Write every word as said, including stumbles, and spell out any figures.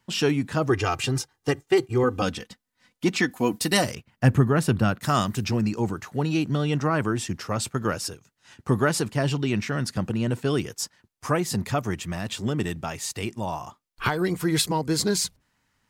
We'll show you coverage options that fit your budget. Get your quote today at Progressive dot com to join the over twenty-eight million drivers who trust Progressive. Progressive Casualty Insurance Company and Affiliates. Price and coverage match limited by state law. Hiring for your small business?